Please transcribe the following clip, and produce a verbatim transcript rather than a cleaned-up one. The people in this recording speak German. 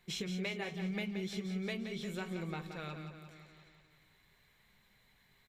Männer, die männliche, männliche Sachen gemacht haben.